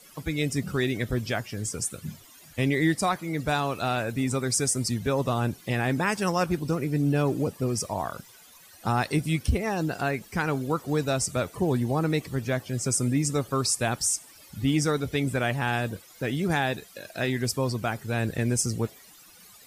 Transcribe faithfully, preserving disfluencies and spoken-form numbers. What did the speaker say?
jumping into creating a projection system. And you're, you're talking about uh, these other systems you build on, and I imagine a lot of people don't even know what those are. Uh, if you can, uh, kind of work with us about, cool, you want to make a projection system. These are the first steps. These are the things that I had, that you had at your disposal back then, and this is what